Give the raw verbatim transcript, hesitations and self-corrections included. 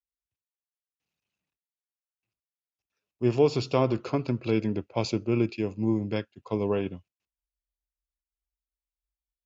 We have also started contemplating the possibility of moving back to Colorado.